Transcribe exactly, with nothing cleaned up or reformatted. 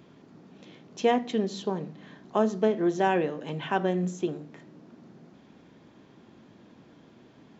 Chia Choo Suan, Osbert Rozario and Harbans Singh.